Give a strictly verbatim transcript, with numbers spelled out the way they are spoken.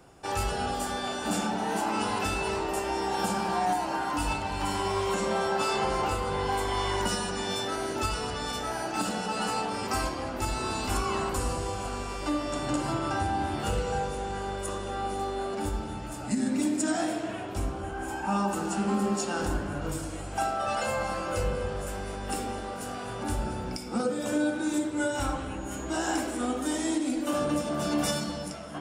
But it'll be ground back from me.